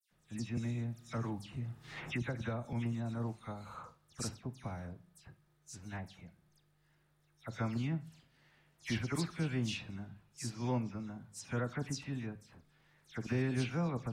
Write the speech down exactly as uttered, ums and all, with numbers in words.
ледяные руки, и тогда у меня на руках проступают знаки. А ко мне пишет русская женщина из Лондона, сорока пяти лет, когда я лежала под